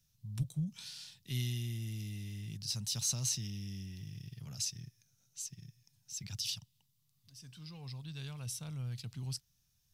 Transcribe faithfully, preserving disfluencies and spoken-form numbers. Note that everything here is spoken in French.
beaucoup. Et de sentir ça, c'est, voilà, c'est, c'est, c'est gratifiant. C'est toujours aujourd'hui d'ailleurs la salle avec la plus grosse